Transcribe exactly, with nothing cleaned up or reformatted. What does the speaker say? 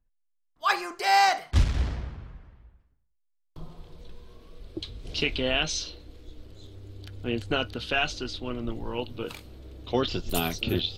Why you dead? Kick ass. I mean, it's not the fastest one in the world, but... Of course it's not, because